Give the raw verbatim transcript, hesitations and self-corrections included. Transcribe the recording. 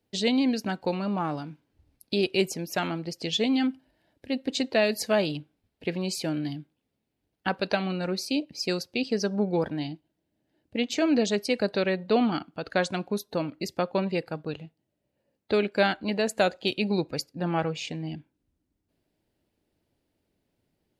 достижениями знакомы мало, и этим самым достижениям предпочитают свои, привнесенные. А потому на Руси все успехи забугорные, причем даже те, которые дома под каждым кустом испокон века были. Только недостатки и глупость доморощенные.